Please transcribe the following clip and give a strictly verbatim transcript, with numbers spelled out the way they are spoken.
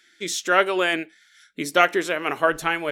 He's struggling. These doctors are having a hard time with